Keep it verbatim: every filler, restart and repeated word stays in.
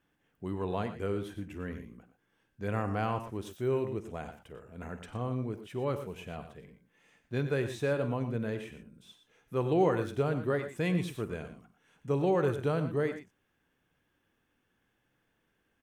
We were like those who dream. Then our mouth was filled with laughter, and our tongue with joyful shouting. Then they said among the nations, the Lord has done great things for them. The Lord has done great